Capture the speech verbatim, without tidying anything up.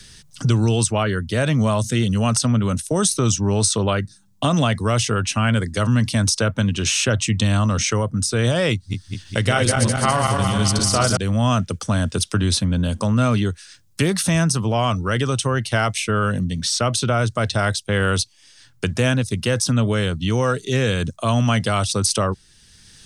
the rules while you're getting wealthy, and you want someone to enforce those rules. So like, unlike Russia or China, the government can't step in and just shut you down or show up and say, hey, a guy who's more powerful than you has decided they want the plant that's producing the nickel. No, you're big fans of law and regulatory capture and being subsidized by taxpayers. But then if it gets in the way of your id, oh my gosh, let's start